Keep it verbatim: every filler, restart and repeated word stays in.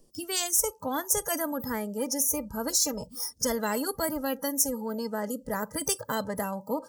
कि वे ऐसे कौन से कदम उठाएंगे जिससे भविष्य में जलवायु परिवर्तन से होने वाली प्राकृतिक आपदाओं को